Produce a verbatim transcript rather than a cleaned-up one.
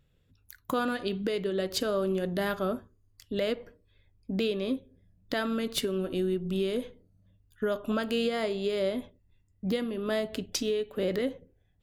Kono ibedo laco nyo dako leb dini tam me cungo i wi biye rok ma gia iye jami ma kitye kwede.